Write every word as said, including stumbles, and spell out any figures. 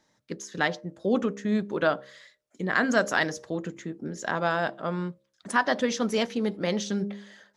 gibt es vielleicht einen Prototyp oder den Ansatz eines Prototypens, aber ähm, es hat natürlich schon sehr viel mit Menschen